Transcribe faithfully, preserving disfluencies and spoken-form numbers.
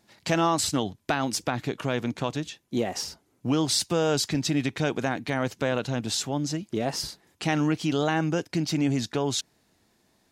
Can Arsenal bounce back at Craven Cottage? Yes. Will Spurs continue to cope without Gareth Bale at home to Swansea? Yes. Can Ricky Lambert continue his goal